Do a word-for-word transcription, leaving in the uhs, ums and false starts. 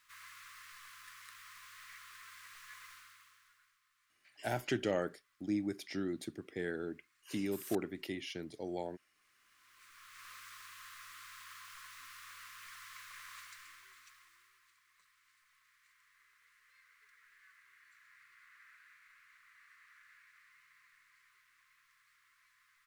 After dark, Lee withdrew to prepared field fortifications along